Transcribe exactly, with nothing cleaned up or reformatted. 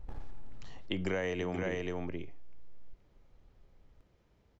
Играй или умри.